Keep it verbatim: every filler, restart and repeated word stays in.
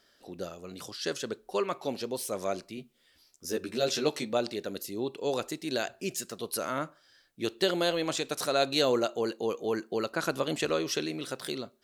נקודה, אבל אני חושב שבכל מקום שבו סבלתי, זה בגלל שלא קיבלתי את המציאות, או רציתי להאיץ את התוצאה יותר מהר ממה שהייתה צריכה להגיע, או, או, או, או, או לקחת דברים שלא היו שלי מלכתחילה.